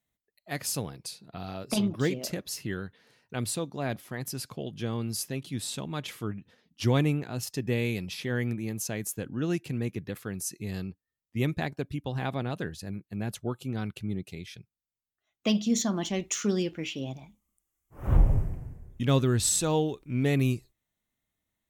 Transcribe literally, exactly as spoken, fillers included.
Excellent. Uh, some great you. tips here. And I'm so glad, Frances Cole Jones, thank you so much for joining us today and sharing the insights that really can make a difference in the impact that people have on others. And, and that's working on communication. Thank you so much. I truly appreciate it. You know, there are so many